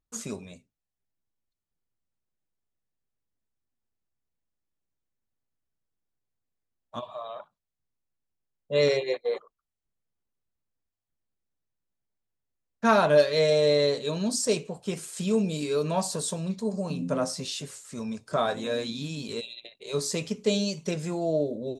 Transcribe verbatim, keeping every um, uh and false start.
filme. Aham. É, cara, é, eu não sei, porque filme, eu, nossa, eu sou muito ruim para assistir filme, cara. E aí, é, eu sei que tem, teve o,